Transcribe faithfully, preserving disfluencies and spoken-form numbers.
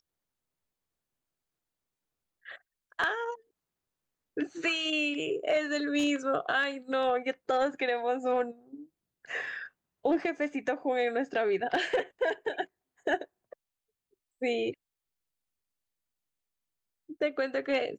Ah, sí, es el mismo. Ay, no, que todos queremos un, un jefecito joven en nuestra vida. Sí, te cuento que